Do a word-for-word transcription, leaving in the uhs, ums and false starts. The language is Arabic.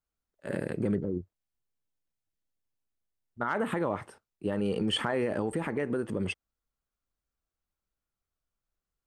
آه، جامد قوي. ما عدا حاجه واحده، يعني مش حاجه، هو في حاجات بدات تبقى مش